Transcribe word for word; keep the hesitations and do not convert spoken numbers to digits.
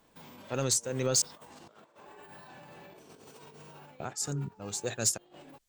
فانا مستني بس. احسن لو است- احنا